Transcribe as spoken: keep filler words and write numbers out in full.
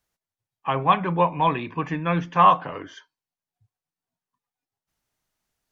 I wonder what Molly put in those tacos.